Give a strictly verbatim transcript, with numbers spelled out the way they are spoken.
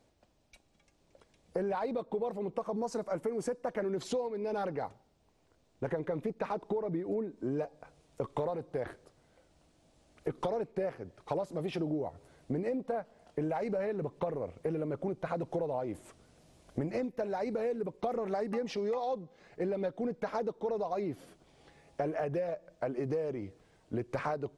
اللعيبه الكبار في منتخب مصر في ألفين وستة كانوا نفسهم ان انا ارجع، لكن كان في اتحاد كوره بيقول لا، القرار اتاخد القرار اتاخد خلاص مفيش رجوع. من امتى اللعيبه هي اللي بتقرر الا لما يكون اتحاد الكوره ضعيف؟ من امتى اللعيبه هي اللي بتقرر اللعيب يمشي ويقعد الا لما يكون اتحاد الكوره ضعيف؟ الاداء الاداري لاتحاد